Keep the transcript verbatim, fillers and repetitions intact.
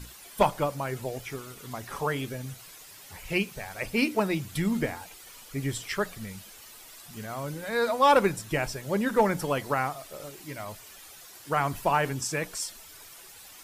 fuck up my Vulture or my Kraven. I hate that. I hate when they do that. They just trick me, you know. And a lot of it's guessing. When you're going into like round, uh, you know, round five and six,